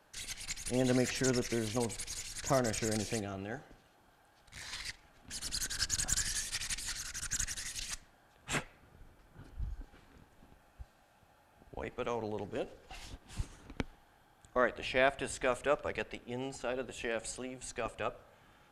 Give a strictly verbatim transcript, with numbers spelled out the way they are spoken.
and to make sure that there's no tarnish or anything on there. Wipe it out a little bit. All right, the shaft is scuffed up. I got the inside of the shaft sleeve scuffed up.